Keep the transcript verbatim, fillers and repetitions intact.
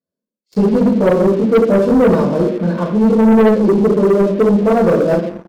সেটি যদি পরবর্তীতে পছন্দ না হয়, মানে আপনি যদি মনে করেন এটিকে পরিবর্তন করা দরকার,